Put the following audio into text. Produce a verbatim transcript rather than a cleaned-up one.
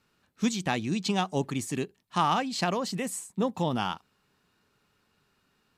藤田雄一がお送りするはーい社労士ですのコーナー。